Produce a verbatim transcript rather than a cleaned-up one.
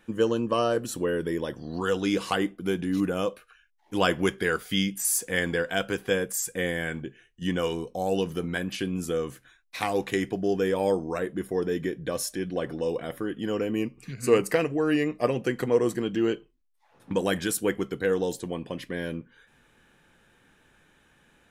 villain vibes where they like really hype the dude up, like with their feats and their epithets and, you know, all of the mentions of how capable they are right before they get dusted like low effort, you know what I mean? Mm-hmm. So it's kind of worrying. I don't think Komodo's gonna do it, but like just like with the parallels to One Punch Man,